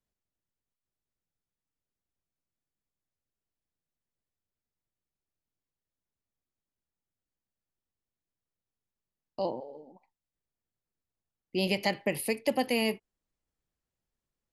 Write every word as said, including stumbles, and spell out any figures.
O tiene que estar perfecto para te...